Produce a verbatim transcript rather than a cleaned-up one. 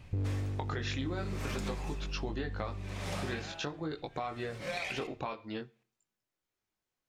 Określiłem, że to chód człowieka, który jest w ciągłej obawie, że upadnie.